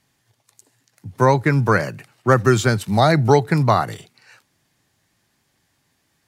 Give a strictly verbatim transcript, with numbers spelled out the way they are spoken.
Broken bread represents my broken body.